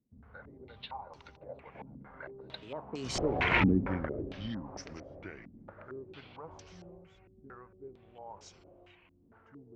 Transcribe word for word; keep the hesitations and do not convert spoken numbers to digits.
Even a child could guess what next. The F B C making a huge mistake. There have been rescues, there have been losses.